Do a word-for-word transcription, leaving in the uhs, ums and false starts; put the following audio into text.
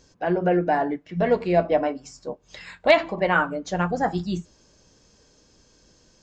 bello bello bello, il più bello che io abbia mai visto. Poi a Copenaghen c'è una cosa fighissima.